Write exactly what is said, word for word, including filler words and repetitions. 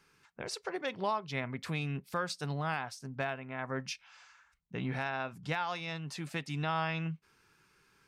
there's a pretty big logjam between first and last in batting average. Then you have Gallen, two fifty-nine.